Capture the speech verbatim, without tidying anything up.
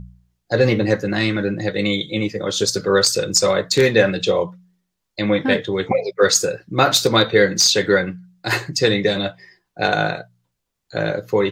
I didn't even have the name. I didn't have any anything. I was just a barista. And so I turned down the job and went back to working as a barista, much to my parents' chagrin, turning down a, uh, a forty